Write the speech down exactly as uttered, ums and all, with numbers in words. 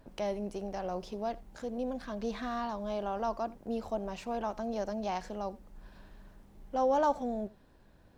แกจริงๆแต่เราคิดว่าคือนี่มันครั้งที่ห้าแล้วไงแล้วเราก็มีคนมาช่วยเราตั้งเยอะตั้งแยะคือเราเราว่าเราคง